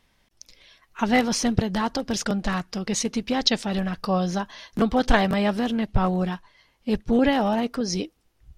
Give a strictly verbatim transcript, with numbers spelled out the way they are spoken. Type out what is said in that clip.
Avevo sempre dato per scontato che se ti piace fare una cosa non potrai mai averne paura, eppure ora è così.